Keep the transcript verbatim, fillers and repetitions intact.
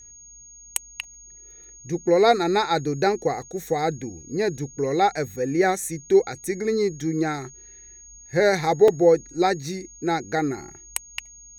Dukplɔla Nana Addo Dankwa Akufo-Addo nye dukplɔla evelia si to atiglinyi dunyahehabɔbɔ la dzi na Ghana.